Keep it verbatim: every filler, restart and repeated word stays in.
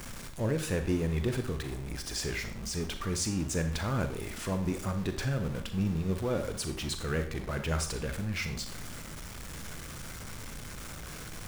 or if there be any difficulty in these decisions, it proceeds entirely from the undeterminate meaning of words, which is corrected by juster definitions.